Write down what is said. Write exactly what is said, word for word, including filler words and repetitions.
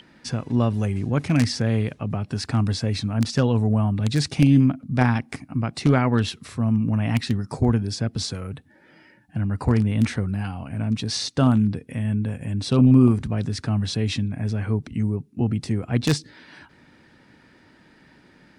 So, love lady, what can I say about this conversation? I'm still overwhelmed. I just came back about two hours from when I actually recorded this episode, and I'm recording the intro now, and I'm just stunned and and so moved by this conversation, as I hope you will, will be too. I just...